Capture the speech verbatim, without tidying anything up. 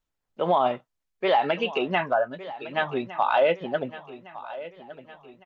Đúng rồi, với lại mấy cái kỹ năng gọi là mấy cái kỹ năng huyền thoại ấy, thì nó cũng